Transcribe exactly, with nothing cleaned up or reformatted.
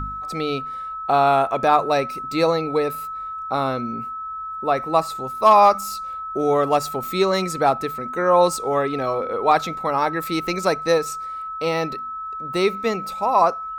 to me uh, about like dealing with um, like lustful thoughts or lustful feelings about different girls, or, you know, watching pornography, things like this. And they've been taught